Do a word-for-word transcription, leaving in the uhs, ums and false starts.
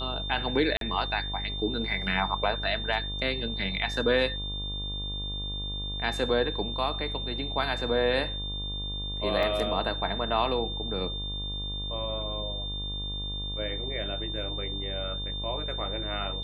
uh, anh không biết là em mở tài khoản của ngân hàng nào, hoặc là em ra cái ngân hàng a xê bê. a xê bê nó cũng có cái công ty chứng khoán a xê bê ấy. Thì ờ... là em sẽ mở tài khoản bên đó luôn cũng được. Ờ... Về có nghĩa là bây giờ mình phải có cái tài khoản ngân hàng